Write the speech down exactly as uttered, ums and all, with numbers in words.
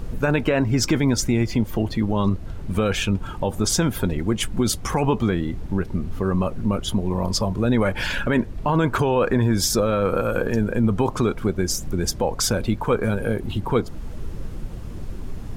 Then again, he's giving us the eighteen forty-one version of the symphony, which was probably written for a much, much smaller ensemble anyway. I mean, Harnoncourt, in his uh, in, in the booklet with this with this box set, he quote uh, he quotes